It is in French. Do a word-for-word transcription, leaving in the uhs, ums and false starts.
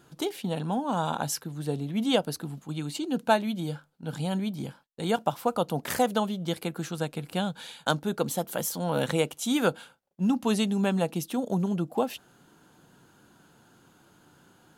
finalement à, à ce que vous allez lui dire, parce que vous pourriez aussi ne pas lui dire, ne rien lui dire. D'ailleurs, parfois, quand on crève d'envie de dire quelque chose à quelqu'un, un peu comme ça, de façon euh, réactive, nous poser nous-mêmes la question, au nom de quoi ?